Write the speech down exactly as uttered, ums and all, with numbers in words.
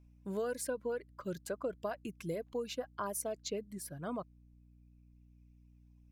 वर्सभर खर्च करपा इतलेय पयशे आसातशे दिसना म्हाका.